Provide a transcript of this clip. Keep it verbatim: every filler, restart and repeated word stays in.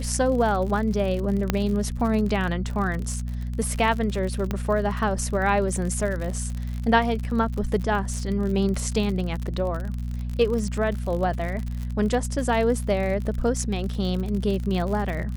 so well one day when the rain was pouring down in torrents. The scavengers were before the house where I was in service, and I had come up with the dust and remained standing at the door. It was dreadful weather, when just as I was there, the postman came and gave me a letter.